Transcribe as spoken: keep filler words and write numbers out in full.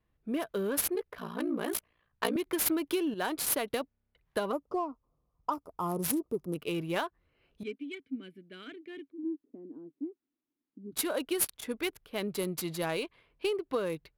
مےٚ ٲس نہٕ کھہن منٛز امہ قٕسمٕکہِ لنچ سیٹ اپٕچ توقع، اکھ عارضی پکنک ایریا ییٚتہ یتھ مزٕ دار گھر کُلی کھین آسہ، یہ چھ أکس چھُپتھ کھین چٮ۪ن چہ جایہ ہٕنٛدۍ پٲٹھۍ۔